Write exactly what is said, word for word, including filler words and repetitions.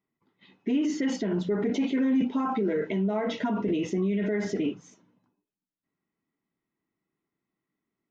These systems were particularly popular in large companies and universities.